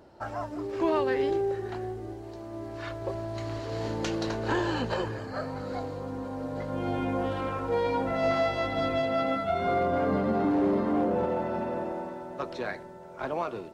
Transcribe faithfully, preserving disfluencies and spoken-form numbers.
不好意思。Look, Jack, I don't want to